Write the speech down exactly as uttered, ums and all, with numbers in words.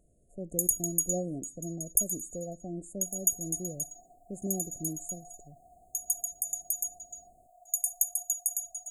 For daytime brilliance that in my present state I find so hard to endure was now becoming softer.